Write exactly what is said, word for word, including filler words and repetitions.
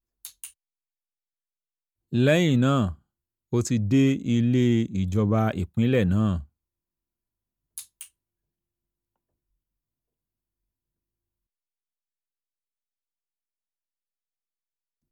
Lẹ́yìn náà, ó ti dé ilé ìjọba ìpínlẹ̀ náà.